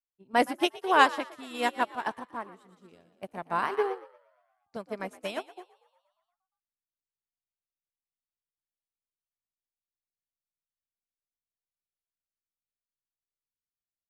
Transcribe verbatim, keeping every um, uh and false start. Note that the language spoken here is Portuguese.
Mas o que, que tu acha que atrapalha hoje em dia? É trabalho? Tu não tem mais tempo?